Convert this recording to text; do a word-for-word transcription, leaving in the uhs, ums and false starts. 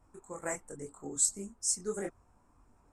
corretta dei costi si dovrebbe